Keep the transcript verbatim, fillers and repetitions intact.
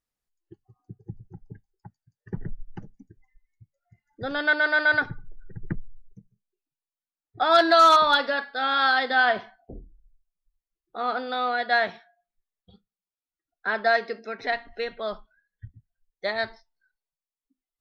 No, no, no, no, no, no, no. Oh no, I got, uh, I die. Oh no, I die. I die to protect people. That's